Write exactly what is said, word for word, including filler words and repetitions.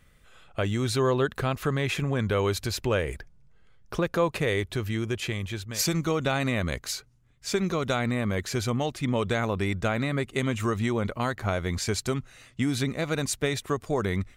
A user alert confirmation window is displayed. Click OK to view the changes made. Cingo Dynamics. Cingo Dynamics is a multimodality dynamic image review and archiving system using evidence-based reporting